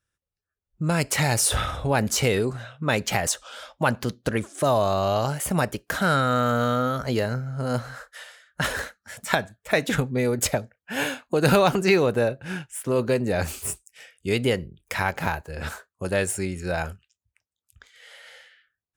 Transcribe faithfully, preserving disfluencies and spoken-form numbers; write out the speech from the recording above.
My test one two my test one two three four สวัสดีค่ะ哎呀、呃、太太久没有讲，我都忘记我的 slogan 讲有一点卡卡的，我再试一次啊。